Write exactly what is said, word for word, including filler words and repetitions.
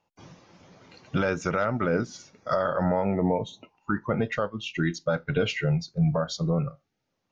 Les Rambles are among the most frequently traveled streets by pedestrians in Barcelona.